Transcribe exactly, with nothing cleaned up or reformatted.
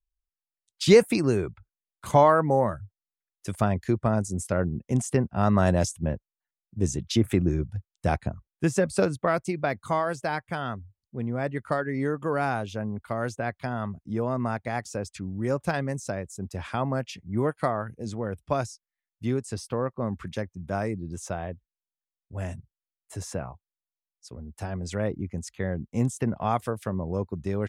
Jiffy Lube, car more. To find coupons and start an instant online estimate, visit jiffy lube dot com. This episode is brought to you by cars dot com. When you add your car to your garage on cars dot com, you'll unlock access to real-time insights into how much your car is worth. Plus, view its historical and projected value to decide when to sell. So when the time is right, you can secure an instant offer from a local dealer